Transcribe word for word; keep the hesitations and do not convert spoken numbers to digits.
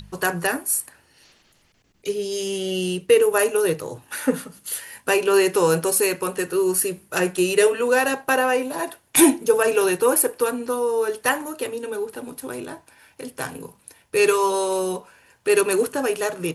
o tap dance, y, pero bailo de todo. Bailo de todo. Entonces, ponte tú, si hay que ir a un lugar a- para bailar, yo bailo de todo, exceptuando el tango, que a mí no me gusta mucho bailar el tango. Pero, pero me gusta bailar de